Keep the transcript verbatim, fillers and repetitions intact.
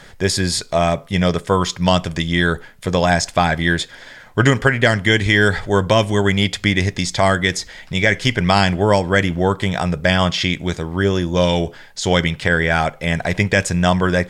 This is, uh, you know, the first month of the year for the last five years. We're doing pretty darn good here. We're above where we need to be to hit these targets. And you got to keep in mind, we're already working on the balance sheet with a really low soybean carryout. And I think that's a number that